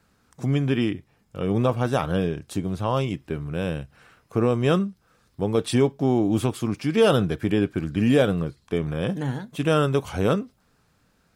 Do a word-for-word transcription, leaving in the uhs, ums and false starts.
국민들이 용납하지 않을 지금 상황이기 때문에 그러면 뭔가 지역구 의석수를 줄여야 하는데 비례대표를 늘려야 하는 것 때문에 네. 줄여야 하는데 과연